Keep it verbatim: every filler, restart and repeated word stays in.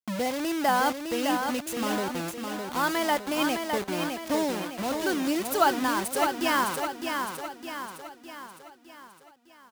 ಬೆರಳಿಂದ paint mix ಮಾಡೋದು, ಆಮೇಲೆ ಅದನ್ನೇ ಮೊದಲು ನಿಲ್ಸು ಅದನ್ನ.